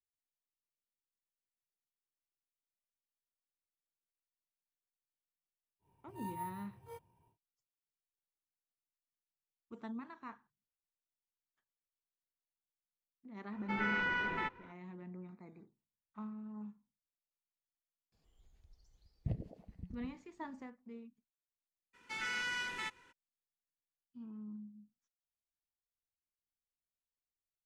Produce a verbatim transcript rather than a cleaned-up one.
Oh iya, hutan mana Kak? Daerah Bandung yang itu ya, daerah Bandung yang tadi. Oh, sebenarnya sih sunset di, hmm,